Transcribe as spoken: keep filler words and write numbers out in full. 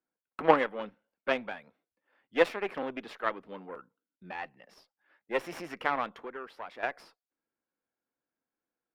Good morning, everyone. Bang, bang. Yesterday can only be described with one word: madness. The S E C's account on Twitter slash X